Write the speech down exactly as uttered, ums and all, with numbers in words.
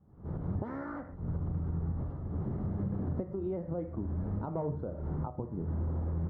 Teď tu I S dva a Mauser a pojďme.